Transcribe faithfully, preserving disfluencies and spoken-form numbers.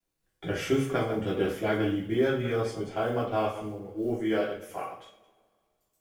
Das Schiff kam unter der Flagge Liberias mit Heimathafen Monrovia in Fahrt.